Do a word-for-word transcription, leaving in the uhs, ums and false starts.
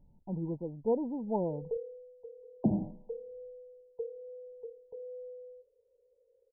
and he was as good as his word.